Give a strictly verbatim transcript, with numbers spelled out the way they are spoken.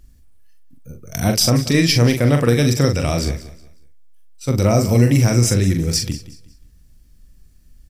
at some stage हमें करना पड़ेगा जिस तरह दराज है. So Daraz already has a Saleh University.